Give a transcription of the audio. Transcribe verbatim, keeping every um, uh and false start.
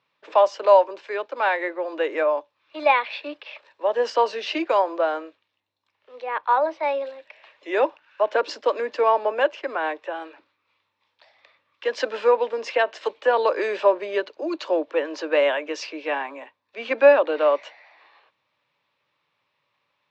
vastelavond vuur te maken gewoon dit jaar. Heel erg chic. Wat is daar zo chic aan dan? Ja, alles eigenlijk. Ja? Wat hebben ze tot nu toe allemaal metgemaakt dan? Kunt ze bijvoorbeeld eens gaat vertellen over wie het uitroepen in zijn werk is gegaan? Wie gebeurde dat?